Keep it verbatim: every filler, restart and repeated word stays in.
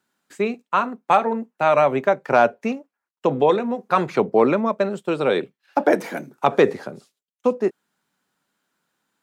αν πάρουν τα αραβικά κράτη τον πόλεμο, κάποιο πόλεμο απέναντι στο Ισραήλ. Απέτυχαν. Απέτυχαν. Τότε